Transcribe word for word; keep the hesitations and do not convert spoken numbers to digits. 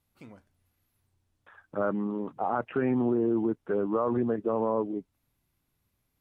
working with? Um, I train with, with uh, Rory McDonald, with